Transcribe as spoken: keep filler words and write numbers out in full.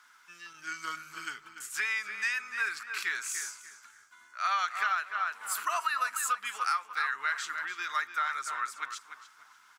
Kiss. Oh god, it's probably like some people out there who actually really like dinosaurs, which